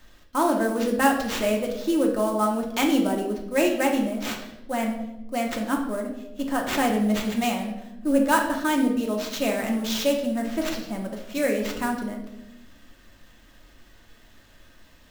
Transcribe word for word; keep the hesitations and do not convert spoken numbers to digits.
Oliver was about to say that he would go along with anybody with great readiness, when, glancing upward, he caught sight of Missus Mann, who had got behind the beadle's chair and was shaking her fist at him with a furious countenance.